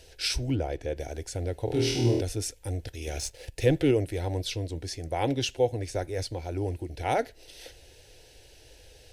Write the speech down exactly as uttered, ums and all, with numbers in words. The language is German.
Schulleiter der Alexander-Koppel-Schule, und das ist Andreas Tempel. Und wir haben uns schon so ein bisschen warm gesprochen. Ich sage erstmal Hallo und guten Tag.